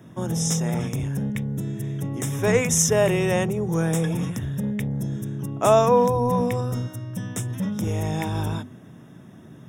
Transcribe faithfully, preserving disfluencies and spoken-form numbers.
I wanna say, your face said it anyway. Oh, yeah.